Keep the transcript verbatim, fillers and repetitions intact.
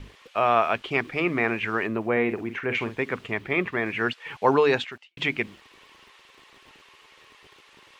uh, a campaign manager in the way that we traditionally think of campaign managers, or really a strategic